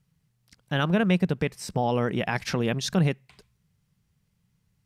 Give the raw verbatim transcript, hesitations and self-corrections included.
And I'm going to make it a bit smaller. Yeah, actually, I'm just going to hit